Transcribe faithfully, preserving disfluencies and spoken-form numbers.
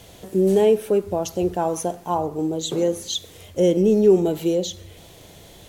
Nem foi posta em causa algumas vezes, nenhuma vez,